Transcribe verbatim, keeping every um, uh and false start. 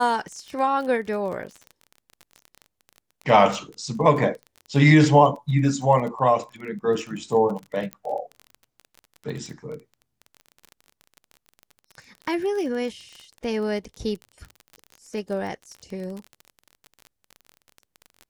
uh, stronger doors. Gotcha. So, okay. So you just want you just want to cross between a grocery store and a bank vault, basically. I really wish they would keep cigarettes too.